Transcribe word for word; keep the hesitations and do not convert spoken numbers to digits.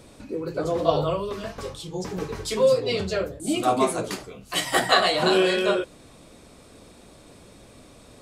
で俺たちもなるほどね。じゃあ希望込めて希望で言っちゃうね。菅田将暉くん。やめと。